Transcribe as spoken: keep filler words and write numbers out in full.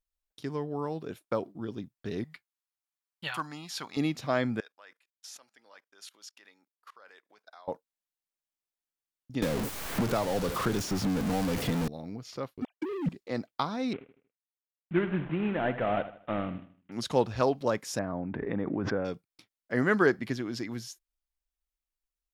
world, it felt really big yeah. for me. So anytime that like something like this was getting credit without, you know, without all the criticism that normally came along with stuff, was big. And I, there was a zine I got. Um, it was called Held Like Sound, and it was a. I remember it because it was it was.